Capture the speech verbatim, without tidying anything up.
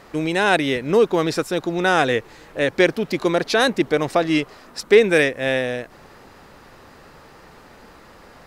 Luminarie, noi come amministrazione comunale, eh, per tutti i commercianti, per non fargli spendere eh,